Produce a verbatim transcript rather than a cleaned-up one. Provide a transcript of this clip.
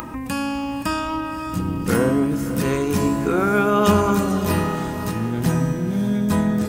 Birthday girl.